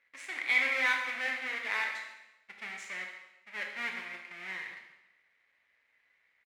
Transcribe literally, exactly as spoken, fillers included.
Listen anyway out the window, Dad, the king said, without even looking round.